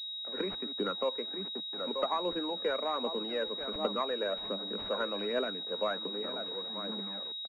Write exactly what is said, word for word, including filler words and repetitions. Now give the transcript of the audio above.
Kristittynä toki, kristittynä, mutta halusin lukea Raamatun Jeesuksesta Galileassa, jossa hän oli elänyt ja vaikuttanut.